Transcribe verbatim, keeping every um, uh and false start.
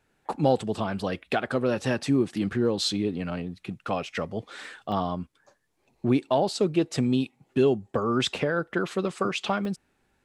multiple times, like, got to cover that tattoo. If the Imperials see it, you know, it could cause trouble. Um, we also get to meet Bill Burr's character for the first time in